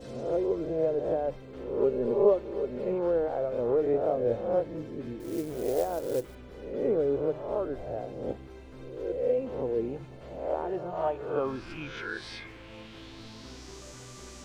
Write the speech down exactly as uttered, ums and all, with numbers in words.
Uh, it wasn't any other test. It wasn't in the book. It wasn't anywhere. I don't know where they found it. Yeah, but anyway, it was a much harder test. Thankfully, I didn't like those teachers.